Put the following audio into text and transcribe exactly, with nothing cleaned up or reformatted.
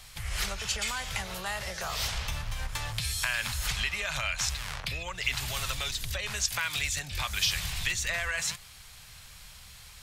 Look at your mark and let it go. And Lydia Hearst, born into one of the most famous families in publishing. This heiress